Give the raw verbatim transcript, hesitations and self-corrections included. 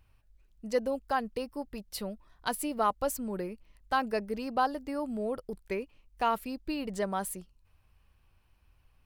ਜਦੋਂ ਘੰਟੇ ਕੁ ਪਿਛੋਂ ਅਸੀਂ ਵਾਪਸ ਮੁੜੇ, ਤਾਂ ਗਗਰੀਬਲ ਦਿਓ ਮੋੜ ਉਤੇ ਕਾਫੀ ਭੀੜ ਜਮ੍ਹਾਂ ਸੀ.